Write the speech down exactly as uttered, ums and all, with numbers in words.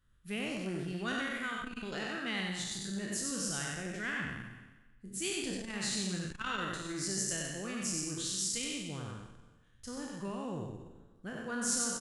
Vaguely, he wondered how people ever managed to commit suicide by drowning. It seemed to pass human power to resist that buoyancy which sustained one. To let go, let oneself